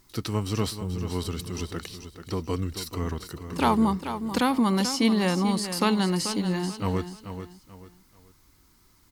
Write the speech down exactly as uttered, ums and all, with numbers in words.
Вот это во взрослом возрасте уже так долбануть сковородкой. Травма. Травма, насилие, ну, сексуальное насилие. А вот